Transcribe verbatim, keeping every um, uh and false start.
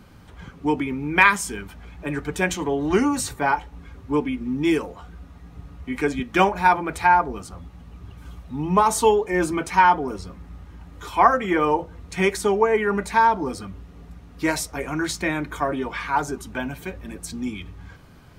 will be massive, and your potential to lose fat will be nil because you don't have a metabolism. Muscle is metabolism. Cardio takes away your metabolism. Yes, I understand cardio has its benefit and its need,